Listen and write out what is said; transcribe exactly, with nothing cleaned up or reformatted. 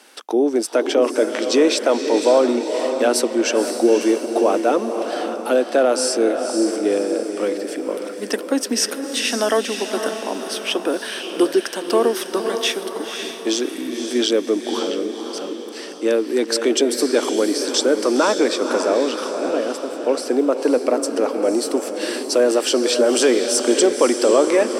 Więc ta książka gdzieś tam powoli, ja sobie już ją w głowie układam, ale teraz y, głównie projekty filmowe. I tak powiedz mi, skąd ci się narodził w ogóle ten pomysł, żeby do dyktatorów dobrać się od kuchni? Wiesz, wiesz że ja byłem kucharzem sam. Ja, jak skończyłem studia humanistyczne, to nagle się okazało, że cholera jasna, w Polsce nie ma tyle pracy dla humanistów, co ja zawsze myślałem, że jest. Skończyłem politologię